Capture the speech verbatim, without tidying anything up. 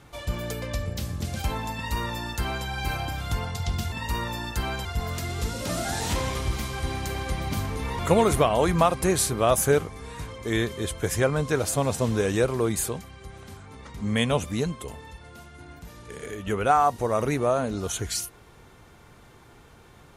¿Cómo les va? Hoy martes va a hacer, eh, especialmente las zonas donde ayer lo hizo, menos viento. Eh, lloverá por arriba en los